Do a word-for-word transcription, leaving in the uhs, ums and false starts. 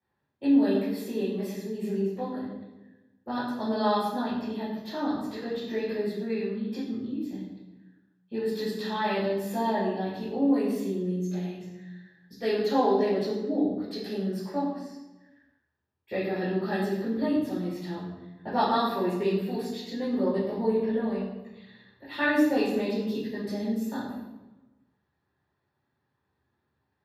in wake of seeing Missus Weasley's boggart, but on the last night he had the chance to go to Draco's room he didn't use it. He was just tired and surly like he always seemed these days. They were told they were to walk to King's Cross. Draco had all kinds of complaints on his tongue about Malfoy's being forced to mingle with the hoi polloi, but Harry's face made him keep them to himself.